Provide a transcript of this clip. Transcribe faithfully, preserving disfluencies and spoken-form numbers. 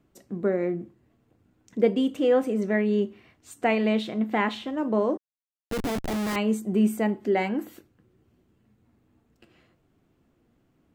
bird. The details is very stylish and fashionable. It has a nice decent length.